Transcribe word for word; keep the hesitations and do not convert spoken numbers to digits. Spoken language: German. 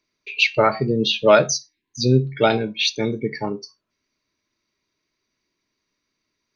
deutschsprachigen Schweiz sind kleine Bestände bekannt.